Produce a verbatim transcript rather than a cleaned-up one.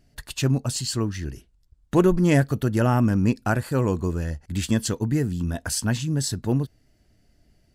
k čemu asi sloužily. Podobně jako to děláme my, archeologové, když něco objevíme a snažíme se pomoct